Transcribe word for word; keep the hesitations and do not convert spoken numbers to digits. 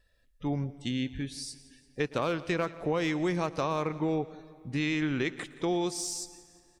Tumptibus et altera quae vehat argo delectos